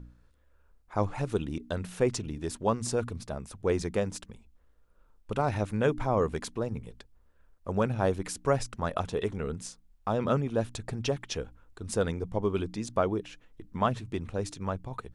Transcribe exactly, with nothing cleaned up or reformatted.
How heavily and fatally this one circumstance weighs against me! But I have no power of explaining it, and when I have expressed my utter ignorance, I am only left to conjecture concerning the probabilities by which it might have been placed in my pocket.